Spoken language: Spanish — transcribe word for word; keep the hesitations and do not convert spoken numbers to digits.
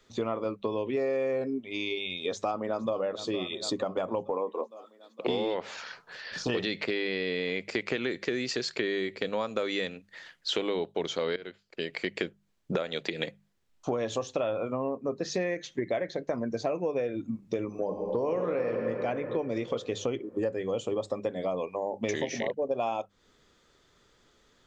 funcionar del todo bien y estaba mirando a ver si, si cambiarlo por otro. Y, sí. Oye, ¿qué, qué, qué, qué dices que, que no anda bien? Solo por saber qué, qué, qué daño tiene. Pues, ostras, no, no te sé explicar exactamente. Es algo del, del motor eh, mecánico. Me dijo, es que soy, ya te digo, eh, soy bastante negado. ¿no? Me sí, dijo como sí. algo de la